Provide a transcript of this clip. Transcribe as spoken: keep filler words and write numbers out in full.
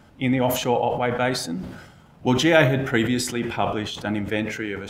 in the offshore Otway Basin? Well, G A had previously published an inventory of